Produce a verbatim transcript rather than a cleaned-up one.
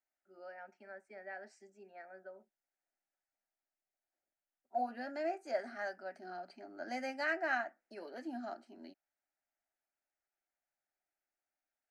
歌，然后听到现在的十几年了都。我觉得梅梅姐她的歌挺好听的 ，Lady Gaga 有的挺好听的。